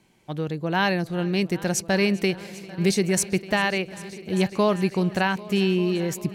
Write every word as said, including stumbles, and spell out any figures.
In modo regolare, naturalmente, trasparente, invece di aspettare gli accordi, i contratti stipulati